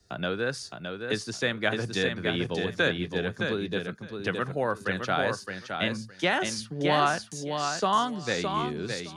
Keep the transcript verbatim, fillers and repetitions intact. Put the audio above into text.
I know this. I know this. It's the same guy that did The Evil Within. He did a completely different, completely different horror franchise. And guess what song they used?